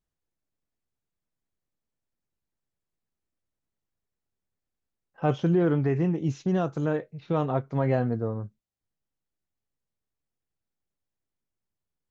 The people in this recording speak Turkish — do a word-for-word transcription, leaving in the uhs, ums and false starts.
Hatırlıyorum dediğin de ismini hatırla, şu an aklıma gelmedi onun.